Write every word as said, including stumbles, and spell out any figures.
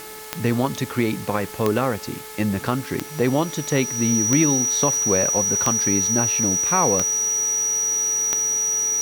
They want to create bipolarity in the country. They want to take the real software of the country's national power